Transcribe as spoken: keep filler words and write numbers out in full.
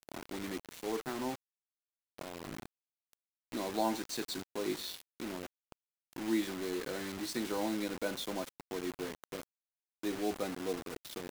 when you make the solar panel. Um, you know, as long as it sits in place, you know, reasonably. I mean, these things are only going to bend so much before they break, but they will bend a little bit. So